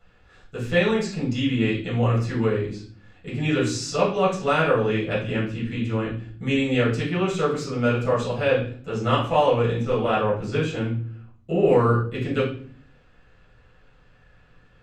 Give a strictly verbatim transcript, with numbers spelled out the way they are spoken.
The phalanx can deviate in one of two ways. It can either sublux laterally at the M T P joint, meaning the articular surface of the metatarsal head does not follow it into the lateral position, or it can de